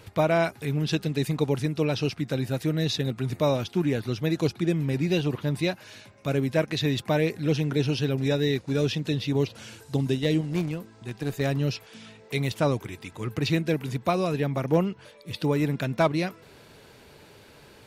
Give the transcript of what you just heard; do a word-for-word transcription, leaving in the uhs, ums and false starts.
para en un setenta y cinco por ciento las hospitalizaciones en el Principado de Asturias. Los médicos piden medidas de urgencia para evitar que se dispare los ingresos en la unidad de cuidados intensivos, donde ya hay un niño de trece años en estado crítico. El presidente del Principado, Adrián Barbón, estuvo ayer en Cantabria.